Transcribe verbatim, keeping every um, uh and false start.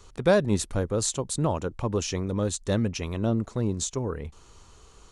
The bad newspaper stops not at publishing the most damaging and unclean story.